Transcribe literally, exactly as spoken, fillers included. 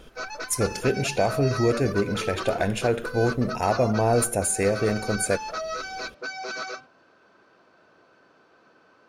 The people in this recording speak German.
Zur dritten Staffel wurde wegen schlechter Einschaltquoten abermals das Serienkonzept